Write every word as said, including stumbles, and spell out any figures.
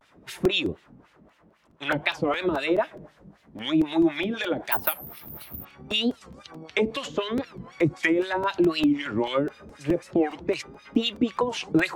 frío. Una casa de madera, muy, muy humilde la casa. Y estos son este, la, los reportes típicos de